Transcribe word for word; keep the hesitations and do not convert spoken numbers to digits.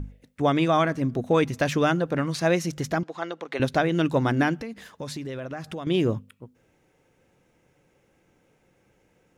tu amigo ahora te empujó y te está ayudando, pero no sabes si te está empujando porque lo está viendo el comandante o si de verdad es tu amigo.